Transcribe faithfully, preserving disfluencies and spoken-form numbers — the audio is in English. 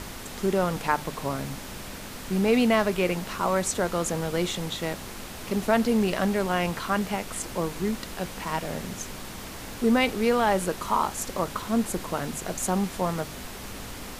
Pluto and Capricorn. You may be navigating power struggles in relationship, confronting the underlying context or root of patterns. We might realize the cost or consequence of some form of